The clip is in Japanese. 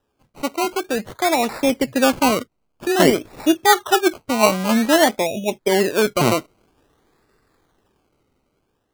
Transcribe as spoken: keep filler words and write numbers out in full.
そこをちょっと一から教えてください。つまり、はい、ヒーター化物とは何ぞやと思っておるか。